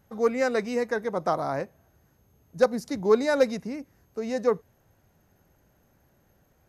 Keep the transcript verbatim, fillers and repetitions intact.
गोलियां लगी है करके बता रहा है। जब इसकी गोलियां लगी थी तो ये जो